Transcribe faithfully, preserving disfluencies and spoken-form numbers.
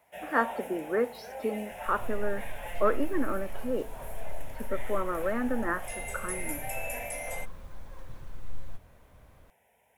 You have to be rich, skinny, popular, or even own a cape to perform a random act of kindness.